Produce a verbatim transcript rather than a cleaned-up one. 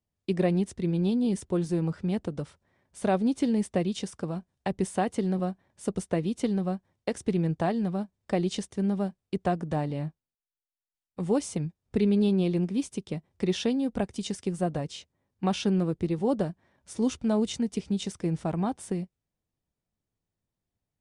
и границ применения используемых методов сравнительно-исторического, описательного, сопоставительного, экспериментального, количественного и так далее. восемь. Применение лингвистики к решению практических задач, машинного перевода, служб научно-технической информации,